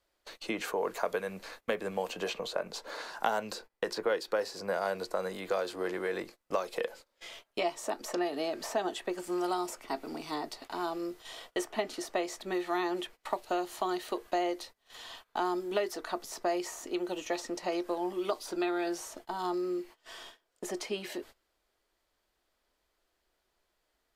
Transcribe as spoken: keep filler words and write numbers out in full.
huge forward cabin in maybe the more traditional sense. And it's a great space, isn't it? I understand that you guys really, really like it. Yes, absolutely. It was so much bigger than the last cabin we had. Um, there's plenty of space to move around, proper five-foot bed, um, loads of cupboard space, even got a dressing table, lots of mirrors. Um, there's a T V.